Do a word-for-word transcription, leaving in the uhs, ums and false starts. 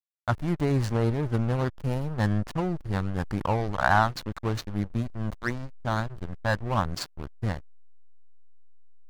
A few days later the miller came and told him that the old ass which was to be beaten three times and fed once was dead.